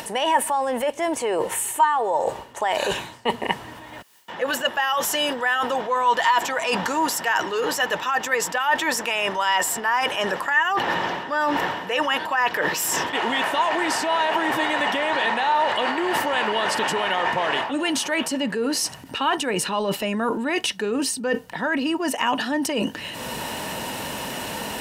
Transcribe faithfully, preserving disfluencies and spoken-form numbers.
may have fallen victim to foul play. It was the foul scene round the world after a goose got loose at the Padres-Dodgers game last night, and the crowd, well, they went quackers. We thought we saw everything in the game, and now a new friend wants to join our party. We went straight to the goose, Padres Hall of Famer Rich Goose, but heard he was out hunting.